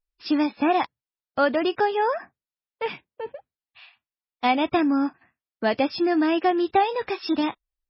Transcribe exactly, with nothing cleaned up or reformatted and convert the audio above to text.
血はサラ、踊り子よ。あなたも私の舞が見たいのかしら。